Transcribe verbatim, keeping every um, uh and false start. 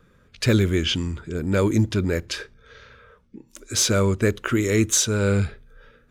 television, uh, no internet. So that creates a,